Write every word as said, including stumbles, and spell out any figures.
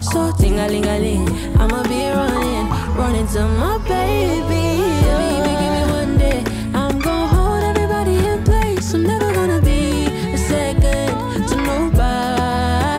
So ting-a-ling-a-ling, I'ma be running, running to my baby. Baby, give me one day, I'm gonna hold everybody in place. I'm never gonna be a second to nobody.